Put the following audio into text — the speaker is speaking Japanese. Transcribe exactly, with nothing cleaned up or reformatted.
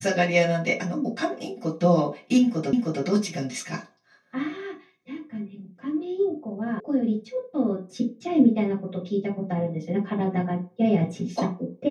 サガリアなんで、あの、オカメインコとインコとインコとどう違うんですか？ああ、なんかね、オカメインコは、こうよりちょっとちっちゃいみたいなことを聞いたことあるんですよね。体がやや小さくて。